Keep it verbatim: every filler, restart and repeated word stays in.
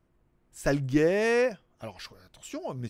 Sale gay. Alors, attention, mais